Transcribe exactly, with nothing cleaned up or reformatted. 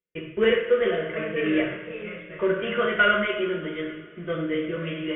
El puerto de la alcaicería, Cortijo de Palomeque, donde yo, donde yo me